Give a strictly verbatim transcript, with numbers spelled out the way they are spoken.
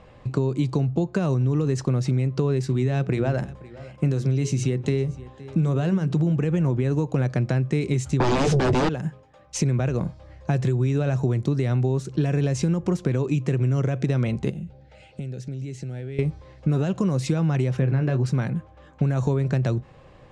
y con poca o nulo desconocimiento de su vida privada. En dos mil diecisiete, Nodal mantuvo un breve noviazgo con la cantante Estíbaliz Badiola. Sin embargo, atribuido a la juventud de ambos, la relación no prosperó y terminó rápidamente. En dos mil diecinueve, Nodal conoció a María Fernanda Guzmán, una joven cantautora